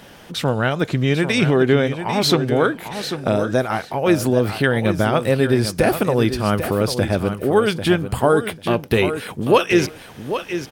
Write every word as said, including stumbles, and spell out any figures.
from around the community who are doing awesome work uh, that I always love hearing about, and it is definitely time for us to have an Origin Park update. What is what is